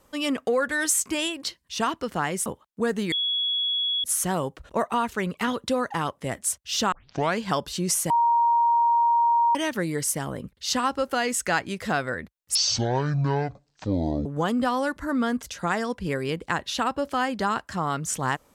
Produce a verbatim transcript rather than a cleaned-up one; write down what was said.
million orders stage? Shopify's whether you're soap or offering outdoor outfits, Shopify helps you sell whatever you're selling. Shopify's got you covered. Sign up for one dollar per month trial period at shopify.com slash